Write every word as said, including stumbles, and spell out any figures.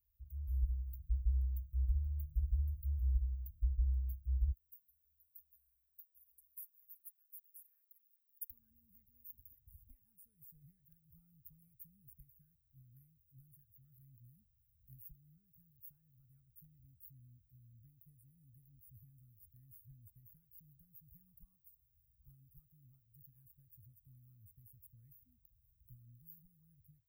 So here at DragonCon twenty eighteen, the Space Track uh, rain, runs at Forest Rain Glen, and so we're really kind of excited about the opportunity to um, bring kids in and give them some hands-on experience here in the Space Track. So we've done some panel talks, um, talking about different aspects of what's going on in space exploration. Um, this is where we wanted to connect